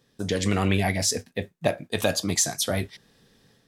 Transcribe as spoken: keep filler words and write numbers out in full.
the judgment on me, I guess, if, if that if that makes sense, right?